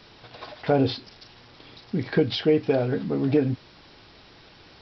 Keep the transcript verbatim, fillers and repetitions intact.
try to, we could scrape that, but we're getting